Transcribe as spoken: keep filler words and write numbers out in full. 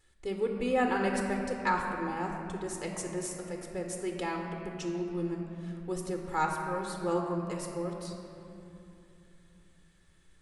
There would be an unexpected aftermath to this exodus of expensively gowned and bejeweled women with their prosperous, well-groomed escorts.